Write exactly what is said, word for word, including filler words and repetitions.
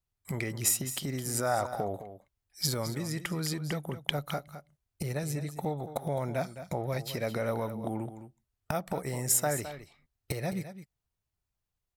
ng'egisiikirizzaako. Zombi zituuziddwa ku ttaka era ziriko obukonda obwa kiragala waggulu. Apo ensale erabika